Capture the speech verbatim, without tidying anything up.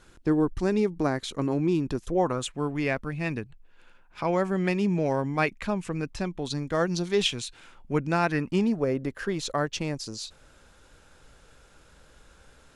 There were plenty of blacks on Omin to thwart us were we apprehended. However many more might come from the temples and gardens of Ishus would not in any way decrease our chances.